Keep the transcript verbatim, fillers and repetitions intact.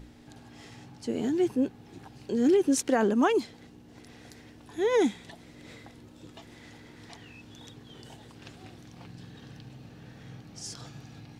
Du er en liten, du er en liten sprellemann. Hmm. Sånn.